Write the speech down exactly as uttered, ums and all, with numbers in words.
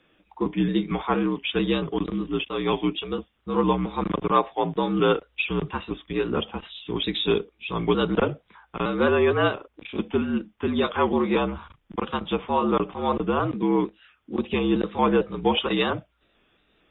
ko'p yillik muharrir bo'lib ishlagan o'zimizda o'sha yozuvchimiz Nurulloh Muhammad Rafqon domla shuni ta'sis qilganlar, ta'sischi o'sha kishi shundan bo'ladilar. Va yana shu til tilga qayg'urgan bir qancha faollar tomonidan bu o'tgan yili faoliyatini boshlagan.